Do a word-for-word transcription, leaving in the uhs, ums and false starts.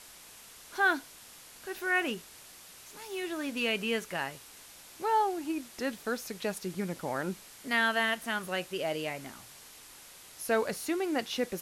Huh. Good for Eddie. He's not usually the ideas guy. Well, he did first suggest a unicorn. Now that sounds like the Eddie I know. So, assuming that Chip is